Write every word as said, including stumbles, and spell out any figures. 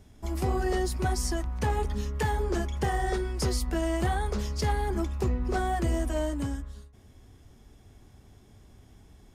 Avui és massa tard, tant de temps esperant, ja no puc, me n'he d'anar.